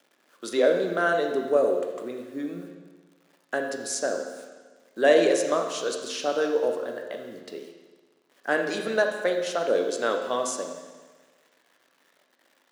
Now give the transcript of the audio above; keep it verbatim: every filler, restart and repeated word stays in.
was the only man in the world between whom and himself lay as much as the shadow of an enmity, and even that faint shadow was now passing.